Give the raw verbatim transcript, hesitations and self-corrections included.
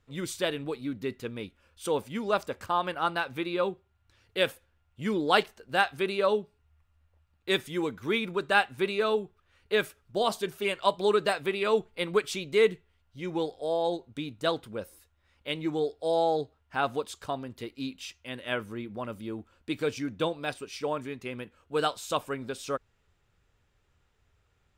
you said and what you did to me. So if you left a comment on that video, if you liked that video, if you agreed with that video, if Boston Fan uploaded that video, in which he did, you will all be dealt with. And you will all have what's coming to each and every one of you, because you don't mess with Sean Entertainment without suffering the circumstances.